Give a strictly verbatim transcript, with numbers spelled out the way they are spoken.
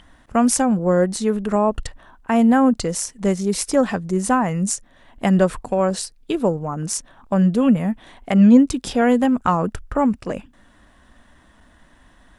From some words you've dropped, I notice that you still have designs, and of course evil ones, on Dunir and mean to carry them out promptly.